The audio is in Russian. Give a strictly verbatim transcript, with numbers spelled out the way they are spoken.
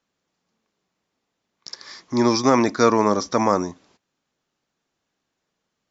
не нужна мне корона растаманы